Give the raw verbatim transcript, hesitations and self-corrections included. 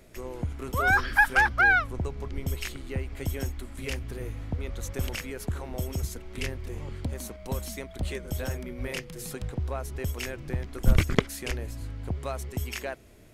Brotó de mi frente, rodó por mi mejilla y cayó en tu vientre. Mientras te movías como una serpiente, eso por siempre quedará en mi mente. Soy capaz de ponerte en todas direcciones, capaz de llegar